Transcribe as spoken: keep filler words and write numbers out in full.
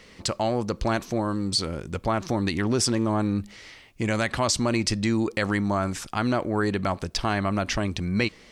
to all of the platforms, uh, the platform that you're listening on. You know, that costs money to do every month. I'm not worried about the time. I'm not trying to make